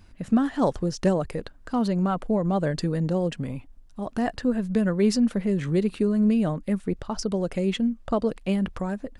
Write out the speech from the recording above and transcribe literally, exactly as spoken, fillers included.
If my health was delicate, causing my poor mother to indulge me, ought that to have been a reason for his ridiculing me on every possible occasion, public and private?